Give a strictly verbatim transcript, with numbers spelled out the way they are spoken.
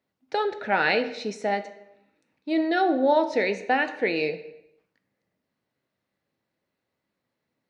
"Don't cry," she said. "You know water is bad for you."